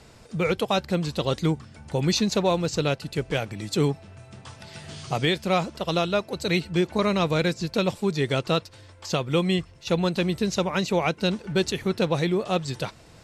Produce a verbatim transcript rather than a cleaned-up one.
ብዕጡቃት ከም ዝተቐትሉ ኮሚሽን ሰብኣዊ መሰላት ኢትዮጵያ ገሊጹ። ኣብ ኤርትራ ጠቕላላ ቁጽሪ ብኮሮና ቫይረስ ዝተለኽፉ ዜጋታት ክሳብ ሎሚ ሸሞንተ ሚእትን ሰብዓን ሸውዓተ በፂሑ ተባሂሉ ኣብ ዝጣሕ